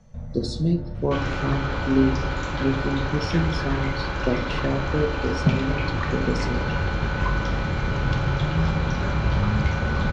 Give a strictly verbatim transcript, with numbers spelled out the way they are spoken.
The smith walked frantically, making hissing sounds that shattered the silence of the desert.